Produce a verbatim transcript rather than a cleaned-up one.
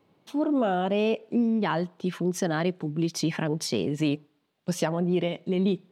Formare gli alti funzionari pubblici francesi, possiamo dire l'élite.